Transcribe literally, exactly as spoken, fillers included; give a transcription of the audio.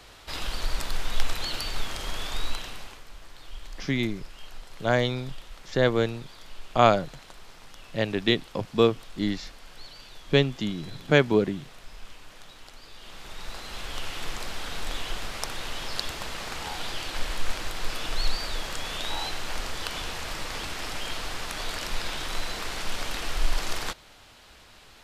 three nine seven R and the date of birth is twenty February